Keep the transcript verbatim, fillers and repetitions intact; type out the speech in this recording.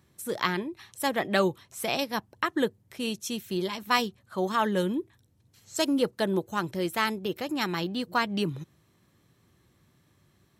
Dự án giai đoạn đầu sẽ gặp áp lực khi chi phí lãi vay, khấu hao lớn. Doanh nghiệp cần một khoảng thời gian để các nhà máy đi qua điểm